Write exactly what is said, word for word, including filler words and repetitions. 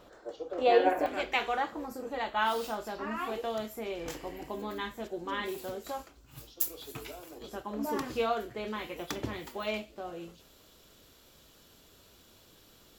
Nosotros y ahí surge, ¿te acordás cómo surge la causa? O sea, cómo fue todo ese, cómo, cómo nace Kumar y todo eso. Nosotros heredamos. O sea, cómo surgió el tema de que te ofrezcan el puesto y...